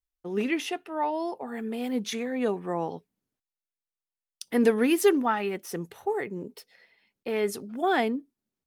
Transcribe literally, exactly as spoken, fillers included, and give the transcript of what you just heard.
a leadership role or a managerial role. And the reason why it's important is one,